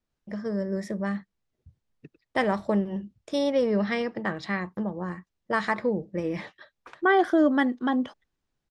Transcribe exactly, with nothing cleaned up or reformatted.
ก็คือรู้สึกว่าแต่ละคนที่รีวิวให้ก็เป็นต่างชาติต้องบอกว่าราคาถูกเลย ไม่คือมันมัน